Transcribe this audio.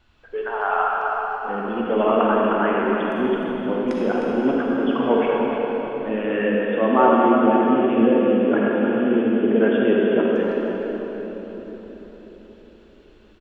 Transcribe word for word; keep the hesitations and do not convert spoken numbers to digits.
dowladda walaalaha ay oo iyo marka isku hawsha ee Soomaaliya iyo Ingiriiska iyo